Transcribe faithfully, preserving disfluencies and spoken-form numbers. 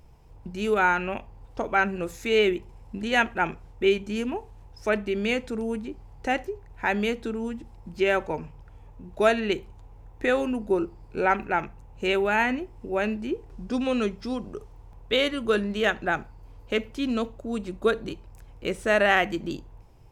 diwano toɓan no feewi ndiyam ɗam ɓeydimo fodde metruji tati ha metruji jeegom golle pewnugol lamɗam hewani wandi dumuno juɗɗo ɓeydugol ndiyam ɗam hefti nokkuji goɗɗi e saraji ɗi